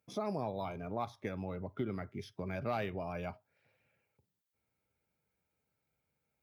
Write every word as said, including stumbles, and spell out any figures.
samanlainen laskelmoiva kylmäkiskoinen raivaaja.